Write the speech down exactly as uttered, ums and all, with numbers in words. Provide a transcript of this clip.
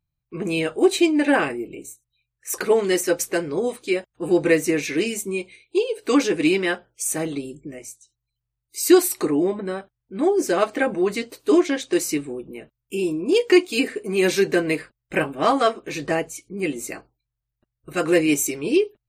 Мне очень нравились. Скромность в обстановке, в образе жизни и в то же время солидность. Все скромно, но завтра будет то же, что сегодня. И никаких неожиданных провалов ждать нельзя. Во главе семьи